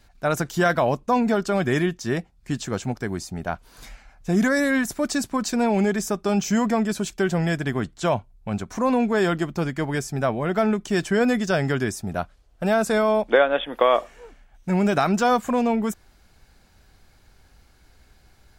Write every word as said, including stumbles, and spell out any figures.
따라서 기아가 어떤 결정을 내릴지 귀추가 주목되고 있습니다. 자, 일요일 스포츠 스포츠는 오늘 있었던 주요 경기 소식들 정리해드리고 있죠. 먼저 프로농구의 열기부터 느껴보겠습니다. 월간 루키의 조현일 기자 연결되어 있습니다. 안녕하세요. 네, 안녕하십니까. 네, 오늘 남자 프로농구